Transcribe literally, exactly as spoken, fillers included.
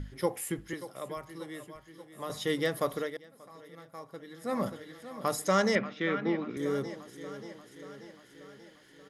çok sürpriz, çok abartılı bir şey gel fatura gel altından kalkabiliriz ama hastane bu